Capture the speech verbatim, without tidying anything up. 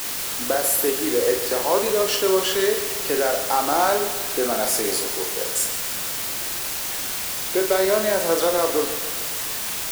بستگی به اتحادی داشته باشه که در عمل به منصه ظهور برسه. به بیانی از حضرت